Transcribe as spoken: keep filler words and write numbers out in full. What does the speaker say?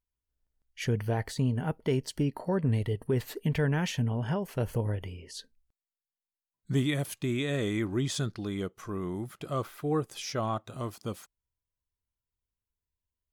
Should vaccine updates be coordinated with international health authorities? The F D A recently approved a fourth shot of the